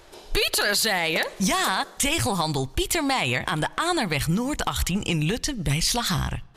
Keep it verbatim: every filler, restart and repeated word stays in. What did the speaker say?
Pieter, zei je? Ja, tegelhandel Pieter Meijer aan de Anerweg Noord achttien in Lutten bij Slagharen.